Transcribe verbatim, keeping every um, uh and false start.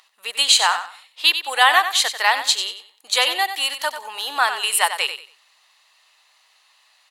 विदिशा ही पुराण क्षत्रांची जैन तीर्थभूमी मानली जाते.